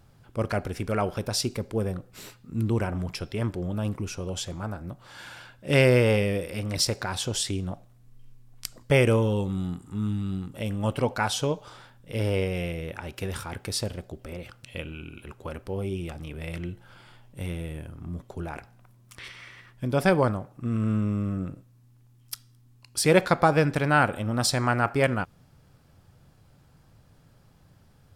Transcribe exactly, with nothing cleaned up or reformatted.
Porque al principio las agujetas sí que pueden durar mucho tiempo, una incluso dos semanas, ¿no? Eh, en ese caso sí, ¿no? Pero mmm, en otro caso eh, hay que dejar que se recupere el, el cuerpo y a nivel eh, muscular. Entonces, bueno, mmm, si eres capaz de entrenar en una semana pierna,